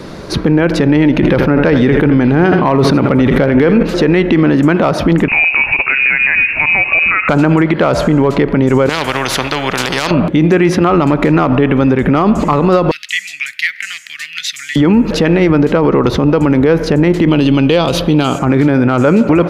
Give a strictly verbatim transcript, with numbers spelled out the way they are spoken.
Spinner Chennai அணிக்கு டெஃபினட்டாக இருக்கணும் என ஆலோசனை பண்ணியிருக்காருங்க. சென்னை டீம் மேனேஜ்மெண்ட் அஸ்வின் கண்ணை முடிக்கிட்டு அஸ்வின் ஓகே பண்ணிடுவார், அவரோட சொந்த ஊர் இல்லையா. இந்த ரீசனால் நமக்கு என்ன அப்டேட் வந்திருக்குன்னா, அகமதாபாத் டீம் உங்களை கேப்டனாக போகிறோம்னு சொல்லியும் சென்னை வந்துட்டு அவரோட சொந்த மனுங்க சென்னை டீம் மேனேஜ்மெண்ட்டே அஸ்வினை அணுகுனதுனால உள்ள